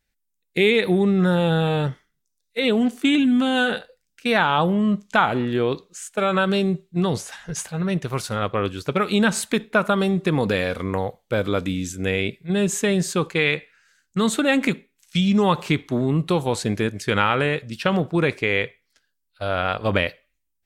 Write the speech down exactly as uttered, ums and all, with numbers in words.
è un, è un film che ha un taglio stranamente, non stranamente forse non è la parola giusta, però inaspettatamente moderno per la Disney, nel senso che non so neanche fino a che punto fosse intenzionale. Diciamo pure che, uh, vabbè,